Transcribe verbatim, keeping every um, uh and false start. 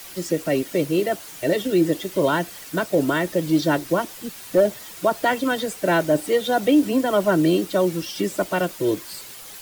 Cefaí Ferreira, ela é juíza titular na comarca de Jaguapitã. Boa tarde, magistrada. Seja bem-vinda novamente ao Justiça para Todos.